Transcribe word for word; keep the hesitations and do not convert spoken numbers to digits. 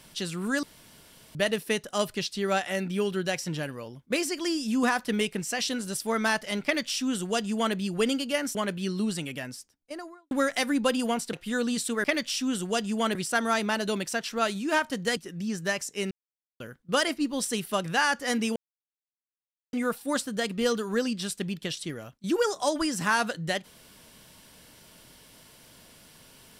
which is really benefit of Kashtira and the older decks in general. Basically, you have to make concessions this format and kind of choose what you want to be winning against, want to be losing against. In a world where everybody wants to purely, so we're kind of choose what you want to be Samurai, Mana Dome, et cetera, you have to deck these decks in. But if people say fuck that and they want, you're forced to deck build really just to beat Kashtira. You will always have deck